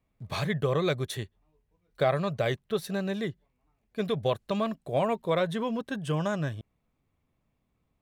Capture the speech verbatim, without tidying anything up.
ଭାରି ଡର ଲାଗୁଛି, କାରଣ ଦାୟିତ୍ୱ ସିନା ନେଲି, କିନ୍ତୁ ବର୍ତ୍ତମାନ କ'ଣ କରାଯିବ ମୋତେ ଜଣାନାହିଁ।